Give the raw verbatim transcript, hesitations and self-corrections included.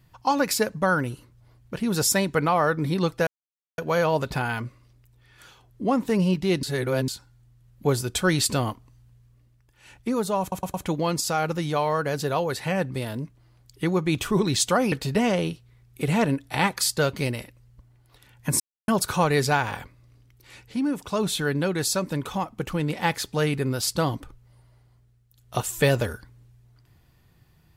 All except Bernie, but he was a Saint Bernard and he looked that way all the time. One thing he did was the tree stump. It was off, off to one side of the yard as it always had been. It would be truly strange, but today it had an axe stuck in it. And something else caught his eye. He moved closer and noticed something caught between the axe blade and the stump. A feather.